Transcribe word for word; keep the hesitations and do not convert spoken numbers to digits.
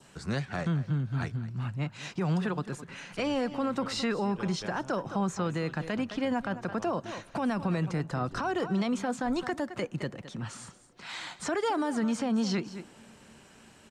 ですね。はい。はい。まあね、いや面白かったです。えー、この特集をお送りした後、放送で語りきれなかったことをコーナーコメンテーターカール南沢さんに語っていただきます。それではまずにせんにじゅう